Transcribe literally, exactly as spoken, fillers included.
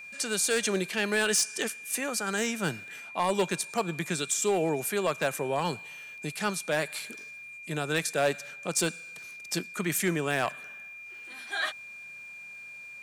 To the surgeon when he came around, it's, it feels uneven. Oh, look, it's probably because it's sore. It'll feel like that for a while. And he comes back, you know, the next day. It's a, it could be a few mil out.